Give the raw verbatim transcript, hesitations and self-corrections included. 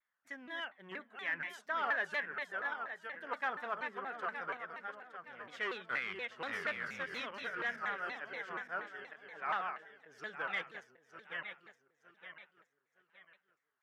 يعني اشتغل زر حتى لو كانت تلفزيون يعني شيء شيء